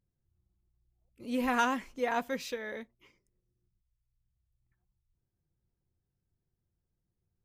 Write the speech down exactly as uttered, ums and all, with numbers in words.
Yeah, yeah, for sure.